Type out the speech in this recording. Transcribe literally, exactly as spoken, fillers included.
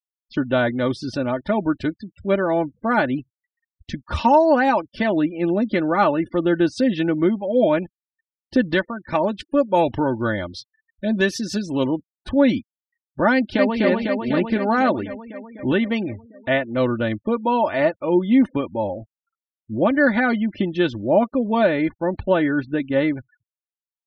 cancer diagnosis in October, took to Twitter on Friday to call out Kelly and Lincoln Riley for their decision to move on to different college football programs. And this is his little tweet. Brian Kelly, Kelly and Kelly, Lincoln Kelly, Riley Kelly, Kelly, leaving at Notre Dame football, at O U football. Wonder how you can just walk away from players that gave